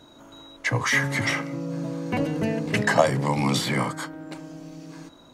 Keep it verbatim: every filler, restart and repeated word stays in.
Çok şükür bir kaybımız yok.